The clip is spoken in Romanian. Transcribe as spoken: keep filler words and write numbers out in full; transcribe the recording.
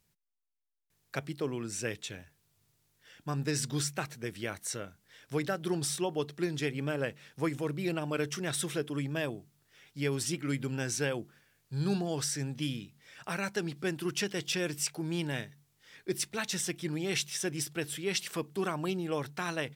Capitolul zece. M-am dezgustat de viață. Voi da drum slobot plângerii mele, voi vorbi în amărăciunea sufletului meu. Eu zic lui Dumnezeu, nu mă osândi, arată-mi pentru ce te cerți cu mine. Îți place să chinuiești, să disprețuiești făptura mâinilor tale,